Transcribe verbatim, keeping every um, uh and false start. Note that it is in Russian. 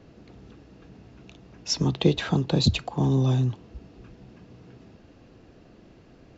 смотреть фантастику онлайн